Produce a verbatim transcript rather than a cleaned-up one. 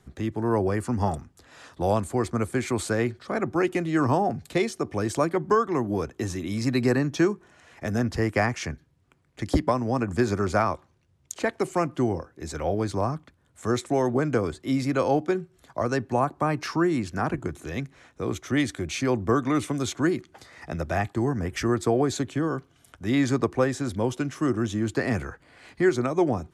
People are away from home. Law enforcement officials say, try to break into your home, case the place like a burglar would. Is it easy to get into? And then take action to keep unwanted visitors out. Check the front door. Is it always locked? First floor windows, easy to open? Are they blocked by trees? Not a good thing. Those trees could shield burglars from the street. And the back door, make sure it's always secure. These are the places most intruders use to enter. Here's another one.